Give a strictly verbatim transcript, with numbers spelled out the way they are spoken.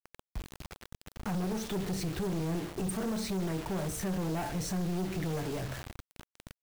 Hamabost urte zituenean informazio nahikoa ez zegoela esan dio kirolariak.